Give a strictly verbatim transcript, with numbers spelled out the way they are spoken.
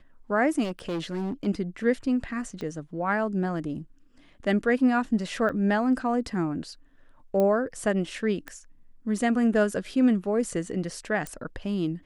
rising occasionally into drifting passages of wild melody, then breaking off into short melancholy tones, or sudden shrieks, resembling those of human voices in distress or pain.